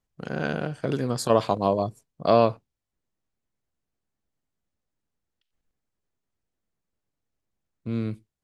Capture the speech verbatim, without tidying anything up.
آه خلينا صراحة مع بعض. اه. امم